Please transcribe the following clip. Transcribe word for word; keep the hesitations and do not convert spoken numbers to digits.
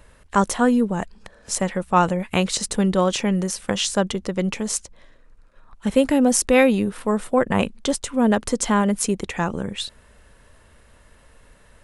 "I'll tell you what," said her father, anxious to indulge her in this fresh subject of interest. "I think I must spare you for a fortnight, just to run up to town and see the travelers."